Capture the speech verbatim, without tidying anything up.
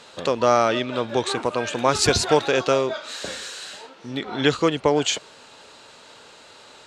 Потом, да, именно в боксе, потому что мастер спорта это не, легко не получишь.